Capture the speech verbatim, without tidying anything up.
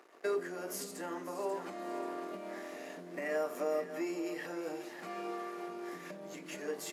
You could stumble, never be hurt. You could